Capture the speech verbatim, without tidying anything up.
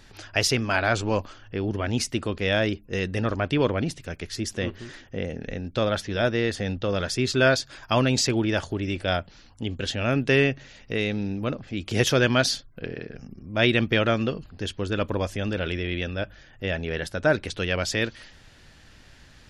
a ese marasmo eh, urbanístico que hay, eh, de normativa urbanística que existe uh-huh. eh, en todas las ciudades, en todas las islas, a una inseguridad jurídica impresionante, eh, bueno, y que eso además eh, va a ir empeorando después de la aprobación de la Ley de Vivienda eh, a nivel estatal, que esto ya va a ser